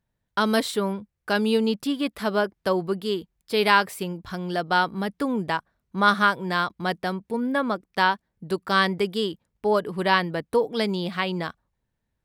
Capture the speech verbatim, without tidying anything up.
ꯑꯃꯁꯨꯡ ꯀꯝꯃ꯭ꯌꯨꯅꯤꯇꯤꯒꯤ ꯊꯕꯛ ꯇꯧꯕꯒꯤ ꯆꯩꯔꯥꯛꯁꯤꯡ ꯐꯪꯂꯕ ꯃꯇꯨꯡꯗ ꯃꯍꯥꯛꯅ ꯃꯇꯝ ꯄꯨꯝꯅꯃꯛꯇ ꯗꯨꯀꯥꯟꯗꯒꯤ ꯄꯣꯠ ꯍꯨꯔꯥꯟꯕ ꯇꯣꯛꯂꯅꯤ ꯍꯥꯏꯅ